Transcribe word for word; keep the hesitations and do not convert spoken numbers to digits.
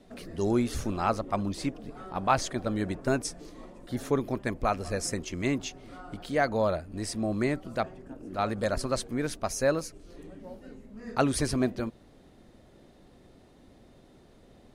dois, FUNASA, para município abaixo de cinquenta mil habitantes, que foram contempladas recentemente e que agora, nesse momento da, da liberação das primeiras parcelas, a licenciamento